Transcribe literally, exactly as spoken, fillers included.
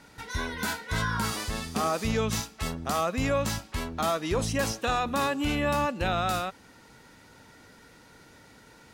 Adiós, adiós, adiós y hasta mañana.